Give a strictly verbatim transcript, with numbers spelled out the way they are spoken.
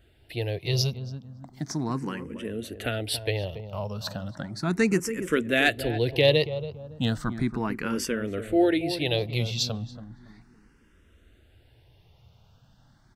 You know, is it? It's a love language. You know, is it time spent? All those kind of things. So I think it's for that to look at it. You know, for people like us that are in their forties, you know, it gives you some